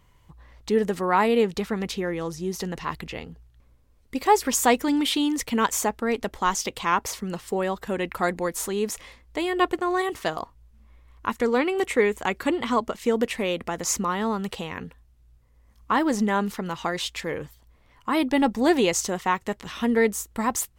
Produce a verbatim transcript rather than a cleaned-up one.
due to the variety of different materials used in the packaging. Because recycling machines cannot separate the plastic caps from the foil-coated cardboard sleeves, they end up in the landfill. After learning the truth, I couldn't help but feel betrayed by the smile on the can. I was numb from the harsh truth. I had been oblivious to the fact that the hundreds, perhaps